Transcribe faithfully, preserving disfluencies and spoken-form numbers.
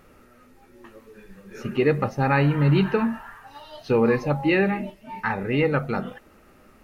Si quiere pasar ahí merito, sobre esa piedra, arríe la plata.